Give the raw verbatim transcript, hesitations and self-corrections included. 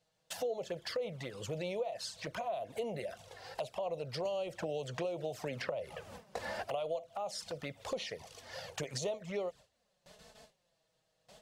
transformative trade deals with the U S, Japan, India, as part of the drive towards global free trade. And I want us to be pushing to exempt Europe